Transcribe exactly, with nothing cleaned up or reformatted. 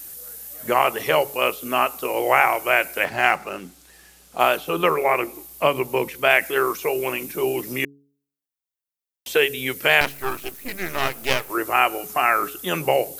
God help us not to allow that to happen. Uh, so there are a lot of other books back there, soul winning tools, music. I say to you pastors, if you do not get revival fires in bulk